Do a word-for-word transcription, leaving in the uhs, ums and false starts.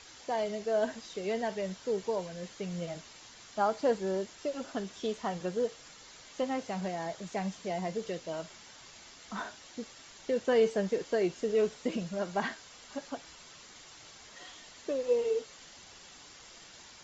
在那个学院那边度过我们的新年，然后确实就很凄惨，可是现在想回来想起来还是觉得啊，就, 就这一生就这一次就行了吧。对。